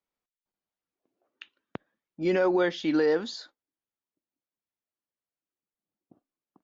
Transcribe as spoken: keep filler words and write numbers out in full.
You know where she lives?